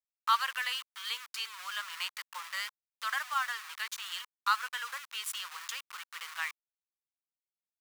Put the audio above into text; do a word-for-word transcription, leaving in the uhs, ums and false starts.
அவர்களை லிங்க்டின் மூலம் இணைத்துக் கொண்டு தொடர்பாடல் நிகழ்ச்சியில் அவர்களுடன் பேசிய ஒன்றை குறிப்பிடுங்கள்.